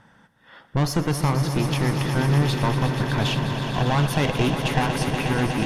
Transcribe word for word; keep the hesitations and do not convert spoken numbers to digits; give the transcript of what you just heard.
Most of the songs featured Turner's vocal percussion, alongside eight tracks of pure beat.